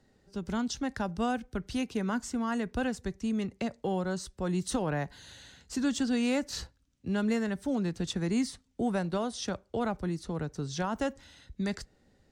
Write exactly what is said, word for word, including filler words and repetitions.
Të brendshme ka bërë përpjekje maksimale për respektimin e orës policore. Sido që të jetë, në mbledhjen e fundit të qeverisë u vendos që ora policore të zgjatet me